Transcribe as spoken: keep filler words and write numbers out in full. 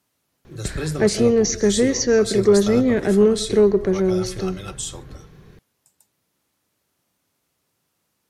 Афина, скажи свое предложение одно строго, пожалуйста.